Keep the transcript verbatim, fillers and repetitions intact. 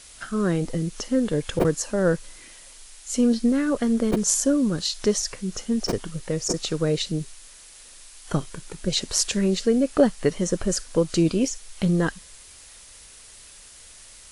kind and tender towards her, seemed now and then so much discontented with their situation, thought that the bishop strangely neglected his episcopal duties, and not